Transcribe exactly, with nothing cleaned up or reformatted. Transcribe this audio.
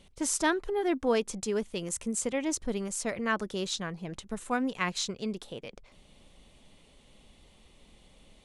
To stump another boy to do a thing is considered as putting a certain obligation on him to perform the action indicated.